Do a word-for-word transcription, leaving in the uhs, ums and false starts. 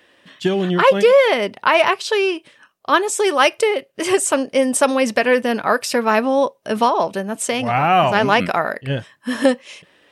Jill, when you were playing? I did. I actually honestly liked it some, in some ways better than Ark Survival Evolved. And that's saying wow. a lot, because I like mm. Ark. Yeah.